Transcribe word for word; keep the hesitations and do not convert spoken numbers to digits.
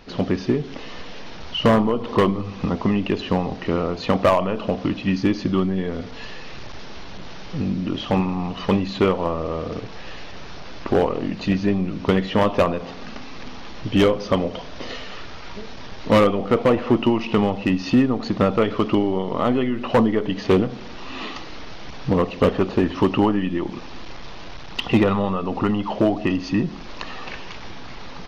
son P C, soit un mode com, la communication. Donc euh, si en paramètre on peut utiliser ces données euh, de son fournisseur euh, pour utiliser une connexion internet via sa montre. Voilà, donc l'appareil photo justement qui est ici, donc c'est un appareil photo un virgule trois mégapixels, voilà, qui permet de faire des photos et des vidéos. Également on a donc le micro qui est ici.